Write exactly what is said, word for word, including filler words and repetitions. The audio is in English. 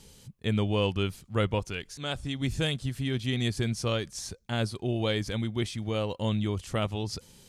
in the world of robotics. Matthew, we thank you for your genius insights as always, and we wish you well on your travels.